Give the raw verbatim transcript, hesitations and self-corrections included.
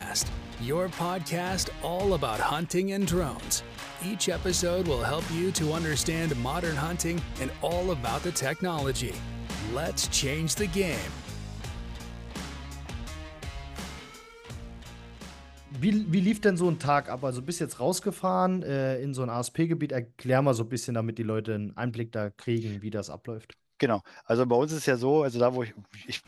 Your podcast all about hunting and drones. Each episode will help you to understand modern hunting and all about the technology. Let's change the game. Wie, wie lief denn so ein Tag ab? Also bist jetzt rausgefahren äh, in so ein A S P-Gebiet. Erklär mal so ein bisschen, damit die Leute einen Einblick da kriegen, wie das abläuft. Genau, also bei uns ist es ja so, also da wo ich, ich